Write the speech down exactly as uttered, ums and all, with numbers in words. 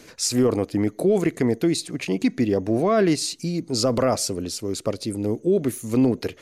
свернутыми ковриками. То есть ученики переобувались и забрасывали свою спортивную обувь внутрь